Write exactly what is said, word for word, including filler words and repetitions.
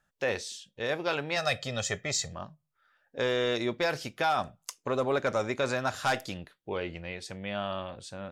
χτες έβγαλε μια ανακοίνωση επίσημα, ε, η οποία αρχικά πρώτα απ' όλα καταδίκαζε ένα hacking που έγινε σε, μια, σε,